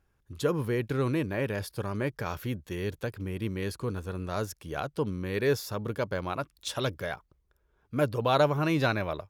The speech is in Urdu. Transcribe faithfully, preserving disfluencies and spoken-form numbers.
جب ویٹروں نے نئے ریستوراں میں کافی دیر تک میری میز کو نظر انداز کیا تو میرے صبر کا پیمانہ چھلک گیا۔ میں دوبارہ وہاں نہیں جانے والا۔